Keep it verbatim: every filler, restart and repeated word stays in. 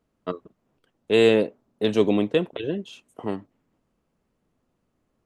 Ah. É, ele jogou muito tempo com a gente? Hum.